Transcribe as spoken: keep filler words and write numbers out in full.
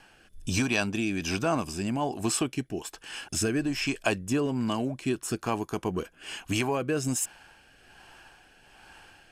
Юрий Андреевич Жданов занимал высокий пост, заведующий отделом науки ЦК ВКПБ. В его обязанности